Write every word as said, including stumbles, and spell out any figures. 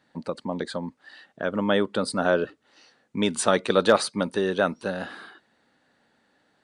Att man liksom, även om man gjort en sån här mid-cycle adjustment i ränte